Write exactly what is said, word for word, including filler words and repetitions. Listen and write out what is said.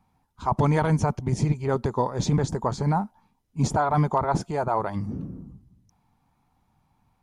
Japoniarrentzat bizirik irauteko ezinbestekoa zena, Instagrameko argazkia da orain.